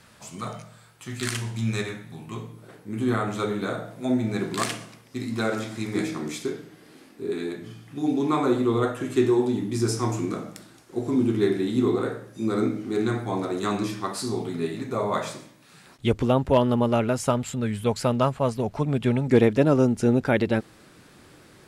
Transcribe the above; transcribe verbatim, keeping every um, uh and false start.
Aslında Türkiye'de bu binleri buldu. Müdür yardımcılarıyla on binleri bulan bir idareci kıyımı yaşanmıştı. Bunlarla ilgili olarak Türkiye'de olduğu gibi biz de Samsun'da okul müdürleriyle ilgili olarak bunların verilen puanların yanlış, haksız olduğu ile ilgili dava açtık. Yapılan puanlamalarla Samsun'da yüz doksandan fazla okul müdürünün görevden alındığını kaydeden